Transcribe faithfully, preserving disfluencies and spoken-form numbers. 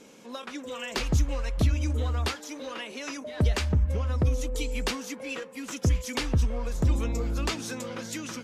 Love you, wanna hate you, wanna kill you, wanna hurt you, wanna heal you, yeah. Wanna lose you, keep you bruised, you beat, abuse you, treat you mutual. It's juvenile, delusional as usual.